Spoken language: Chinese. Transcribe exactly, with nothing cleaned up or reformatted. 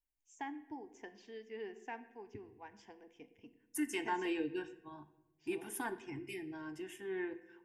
三步成诗，就是三步就完成了甜品。最简单的有一个什么，也不算甜点呐、就是